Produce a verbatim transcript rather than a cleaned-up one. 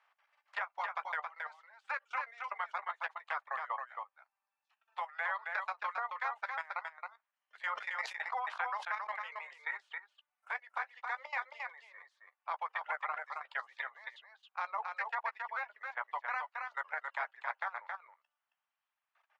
για απατεώνες δεν ψωνίζουμε φαρμακευτικά προϊόντα. Το λέω και θα το λέω κάθε μέρα, διότι δυστυχώς ενώ κάνω μηνύσεις, δεν υπάρχει καμία μήνυση από την πλευρά της δικαιοσύνης, αλλά ούτε και από την κυβέρνηση. Από το κράτος δεν πρέπει κάτι να κάνουν.